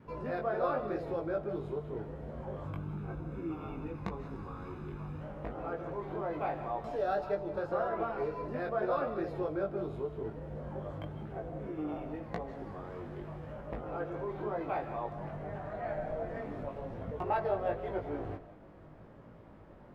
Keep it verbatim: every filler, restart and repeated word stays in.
É pela pessoa mesmo, pelos outros. Você acha que acontece nada por quê? É pela pessoa mesmo, pelos outros. A máquina não é aqui, meu filho?